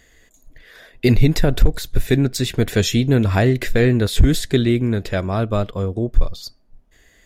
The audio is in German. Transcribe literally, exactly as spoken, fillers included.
In Hintertux befindet sich mit verschiedenen Heilquellen das höchstgelegene Thermalbad Europas.